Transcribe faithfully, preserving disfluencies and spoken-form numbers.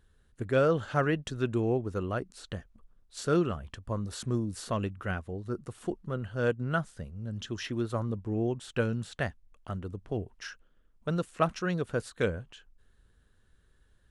The girl hurried to the door with a light step, so light upon the smooth, solid gravel that the footman heard nothing until she was on the broad stone step under the porch, when the fluttering of her skirt